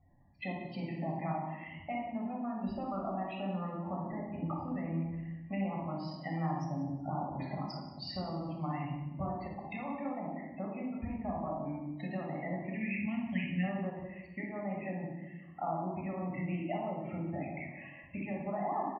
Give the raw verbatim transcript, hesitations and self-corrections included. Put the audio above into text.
just teachers dot com. And November and December, I'm actually on the road quite a bit, including Minneapolis and Madison, uh, Wisconsin. So those are my, but do donate. Don't use the PayPal button to donate. And if you're doing monthly, know that your donation uh, will be going to the L A Food Bank. Because what I asked